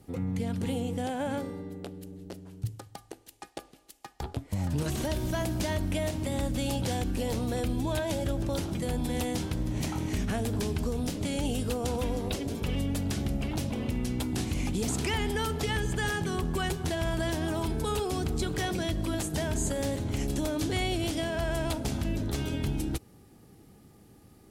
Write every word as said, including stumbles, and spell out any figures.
te abriga. No hace falta que te diga que me muero por tener algo contigo. Y es que no te has dado cuenta de lo mucho que me cuesta ser tu amiga.